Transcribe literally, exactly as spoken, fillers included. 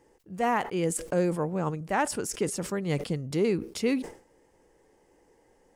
That is overwhelming. That's what schizophrenia can do to you.